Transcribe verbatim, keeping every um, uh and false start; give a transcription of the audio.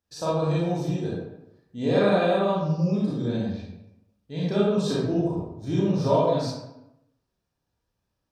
estava removida, e era ela muito grande. Entrando no sepulcro, viu um jovem